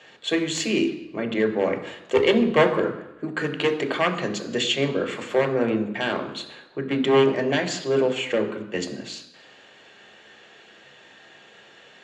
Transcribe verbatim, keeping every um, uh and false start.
So you see, my dear boy, that any broker who could get the contents of this chamber for four million pounds would be doing a nice little stroke of business.